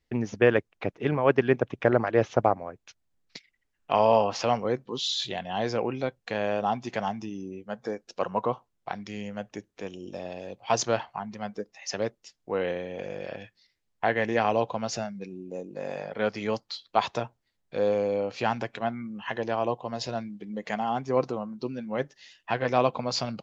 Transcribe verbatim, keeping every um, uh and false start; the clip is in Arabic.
بالنسبة لك كانت ايه المواد اللي انت بتتكلم عليها السبع مواد؟ اه، سبع مواد. بص يعني عايز اقول لك، آه، انا عندي كان عندي ماده برمجه، عندي ماده المحاسبه، وعندي ماده حسابات، وحاجه ليها علاقه مثلا بالرياضيات بحته. آه، في عندك كمان حاجه ليها علاقه مثلا بالميكانيكا. عندي برضه من ضمن المواد حاجه ليها علاقه مثلا